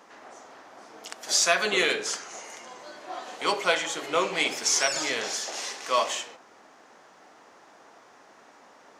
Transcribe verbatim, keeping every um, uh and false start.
For seven years. Your pleasure to have known me for seven years. Gosh.